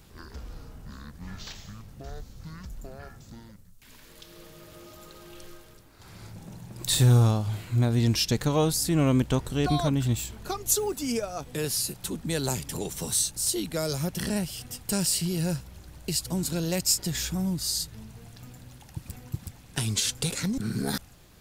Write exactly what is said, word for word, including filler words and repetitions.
Tja, mehr wie den Stecker rausziehen oder mit Doc reden Doc, kann ich nicht. Komm zu dir! Es tut mir leid, Rufus. Seagull hat recht. Das hier ist unsere letzte Chance. Ein Stecker?